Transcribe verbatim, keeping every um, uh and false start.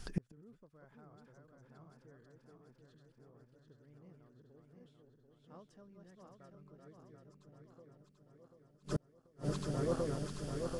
If the roof of our house doesn't come downstairs, it should rain in on the goldfish. I'll tell you next about Uncle Rick.